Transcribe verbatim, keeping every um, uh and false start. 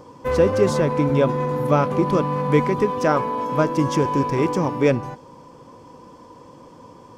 sẽ chia sẻ kinh nghiệm và kỹ thuật về cách thức chạm và chỉnh sửa tư thế cho học viên.